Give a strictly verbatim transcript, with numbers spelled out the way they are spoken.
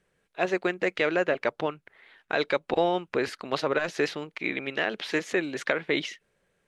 Hace cuenta que habla de Al Capón. Al Capón, pues como sabrás, es un criminal, pues es el Scarface.